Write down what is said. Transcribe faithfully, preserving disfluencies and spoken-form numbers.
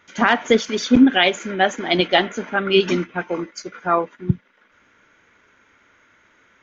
tatsächlich hinreißen lassen, eine ganze Familienpackung zu kaufen.